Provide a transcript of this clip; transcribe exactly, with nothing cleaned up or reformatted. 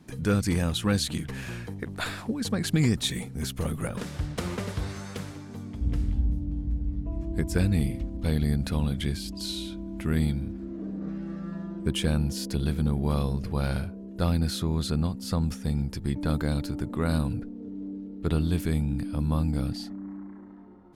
Dirty House Rescue. It always makes me itchy, this program. It's any paleontologist's dream. The chance to live in a world where dinosaurs are not something to be dug out of the ground, but are living among us.